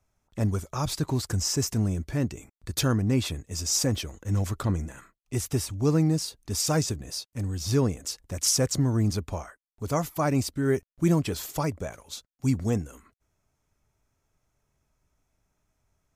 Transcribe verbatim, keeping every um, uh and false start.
And with obstacles consistently impending, determination is essential in overcoming them. It's this willingness, decisiveness, and resilience that sets Marines apart. With our fighting spirit, we don't just fight battles, we win them.